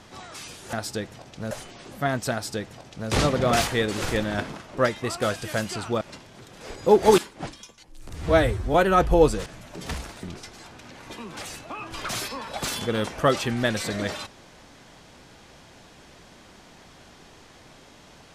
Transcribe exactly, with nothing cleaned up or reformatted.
Fantastic. That's fantastic. And there's another guy up here that we can uh, break this guy's defense as well. Oh, oh! Wait, why did I pause it? I'm going to approach him menacingly.